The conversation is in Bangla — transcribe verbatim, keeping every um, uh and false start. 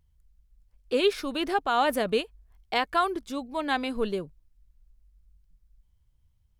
এই সুবিধা পাওয়া যাবে অ্যাকাউন্ট যুগ্ম নামে হলেও